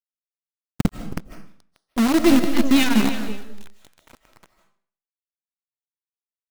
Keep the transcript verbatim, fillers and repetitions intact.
Логвинова Татьяна.